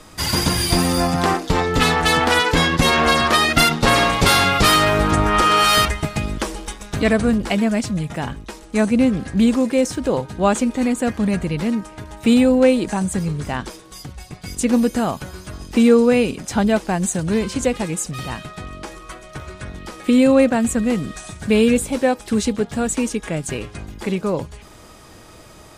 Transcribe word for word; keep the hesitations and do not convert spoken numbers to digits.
여러분 안녕하십니까? 여기는 미국의 수도 워싱턴에서 보내드리는 브이오에이 방송입니다. 지금부터 브이오에이 저녁 방송을 시작하겠습니다. 브이오에이 방송은 매일 새벽 두 시부터 세 시까지 그리고